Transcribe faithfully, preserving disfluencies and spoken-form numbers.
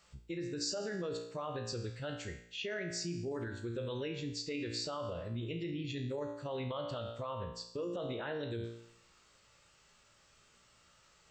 It is the southernmost province of the country, sharing sea borders with the Malaysian state of Sabah and the Indonesian North Kalimantan province, both on the island of